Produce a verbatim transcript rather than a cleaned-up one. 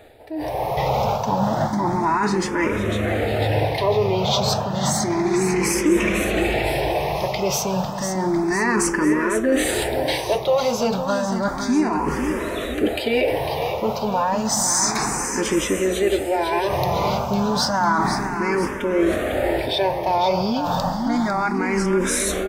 Então, vamos lá, a gente vai calmamente escurecendo isso. Tá acrescentando, né, as camadas. Eu tô reservando aqui, ó, porque quanto mais a gente reservar e usar, né, o tom que já tá aí, melhor, mais luz.